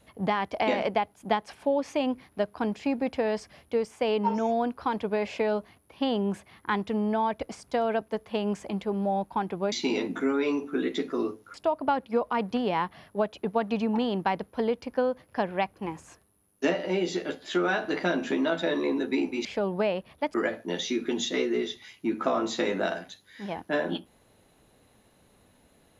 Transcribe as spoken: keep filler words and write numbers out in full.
that uh, yeah. that's, that's forcing the contributors to say non-controversial things and to not stir up the things into more controversy and growing political. Let's talk about your idea. What, what did you mean by the political correctness? There is uh, throughout the country, not only in the B B C way. Let's correctness. You can say this, you can't say that. Yeah. Um,